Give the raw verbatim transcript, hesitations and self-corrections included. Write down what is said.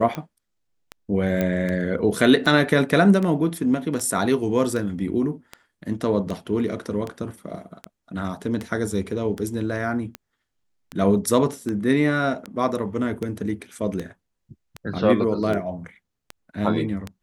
بصراحة. و... وخلي انا ك- الكلام ده موجود في دماغي بس عليه غبار زي ما بيقولوا. انت وضحته لي اكتر واكتر، فانا هعتمد حاجة زي كده، وبإذن الله يعني لو اتظبطت الدنيا بعد ربنا يكون انت ليك الفضل يعني. ان شاء حبيبي الله والله يا تظبط. عمر. امين حبيبي. يا رب.